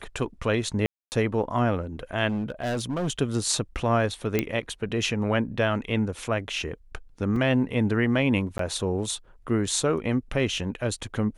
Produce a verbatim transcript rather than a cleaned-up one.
took place near Table Island, and as most of the supplies for the expedition went down in the flagship, the men in the remaining vessels grew so impatient as to com-